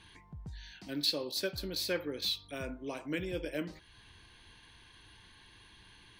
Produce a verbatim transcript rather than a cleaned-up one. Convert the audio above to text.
And so Septimus Severus, um, like many other emperors,